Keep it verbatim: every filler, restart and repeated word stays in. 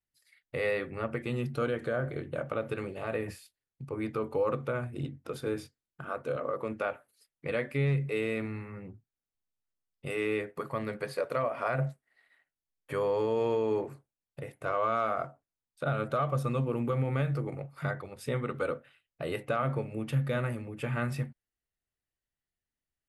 Eh, una pequeña historia acá que ya para terminar es un poquito corta y entonces, ajá, te la voy a contar. Mira que, em, eh, pues cuando empecé a trabajar, yo estaba, o sea, no estaba pasando por un buen momento como, ja, como siempre, pero ahí estaba con muchas ganas y muchas ansias